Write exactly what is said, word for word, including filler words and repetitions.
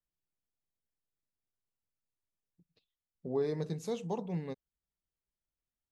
وما تنساش برضو ان